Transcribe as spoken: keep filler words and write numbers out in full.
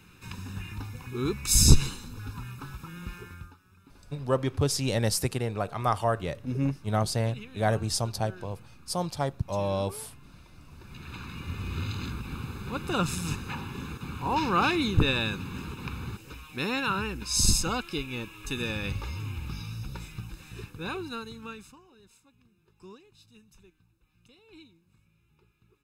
Oops. Rub your pussy and then stick it in. Like, I'm not hard yet. Mm-hmm. You know what I'm saying? You gotta be some type of, some type of. What the? F Alrighty then. Man, I am sucking it today. That was not even my fault. It fucking glitched into the game.